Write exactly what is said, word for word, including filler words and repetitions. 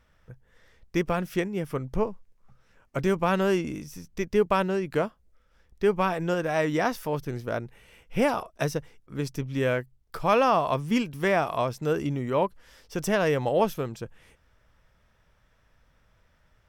Det er bare en fjende, I har fundet på. Og det er jo bare noget, I, det, det er jo bare noget, I gør. Det er jo bare noget, der er i jeres forestillingsverden. Her, altså, hvis det bliver koldere og vildt vejr og sådan noget i New York, så taler I om oversvømmelse.